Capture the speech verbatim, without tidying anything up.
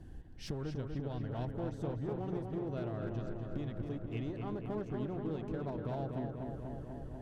shortage of people on the golf course. So if you're one of these people that are just being a complete idiot on the course where you don't really care about golf,